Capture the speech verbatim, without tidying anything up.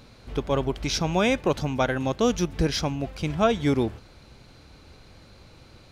তো পরবর্তী সময়ে প্রথমবারের মতো যুদ্ধের সম্মুখীন হয় ইউরোপ।